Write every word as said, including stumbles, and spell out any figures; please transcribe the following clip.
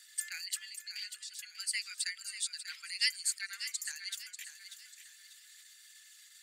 stylish में लिखने के लिए तुझे सिंपल से एक वेबसाइट को यूज करना पड़ेगा जिसका नाम है स्टाइलिश